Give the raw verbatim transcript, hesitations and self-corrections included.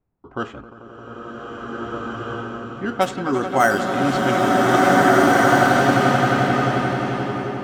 person. Your customer requires any special